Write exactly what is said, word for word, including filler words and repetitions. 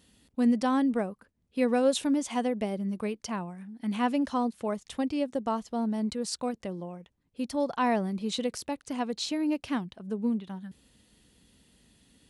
When the dawn broke, he arose from his heather bed in the great tower, and having called forth twenty of the Bothwell men to escort their lord, he told Ireland he should expect to have a cheering account of the wounded on him.